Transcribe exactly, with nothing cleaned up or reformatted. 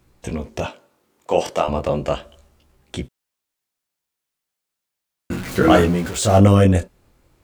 kohtaamatonta kipeää. Aiemmin kun sanoin, että